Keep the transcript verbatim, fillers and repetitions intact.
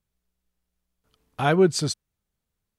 I would suspect